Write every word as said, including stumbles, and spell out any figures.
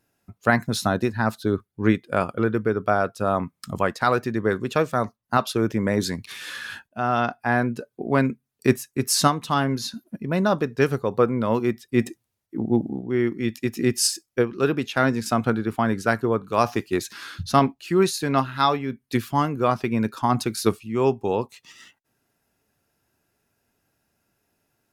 frankness, I did have to read uh, a little bit about um, a vitality debate, which I found absolutely amazing. Uh, and when it's it's sometimes it may not be difficult, but you know it it we it, it it's a little bit challenging sometimes to define exactly what Gothic is. So I'm curious to know how you define Gothic in the context of your book.